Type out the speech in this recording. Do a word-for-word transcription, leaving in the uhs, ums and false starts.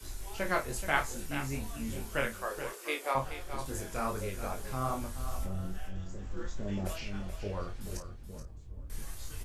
Check out As Fast As Easy using credit card or PayPal. Just visit dial the gate dot com for more.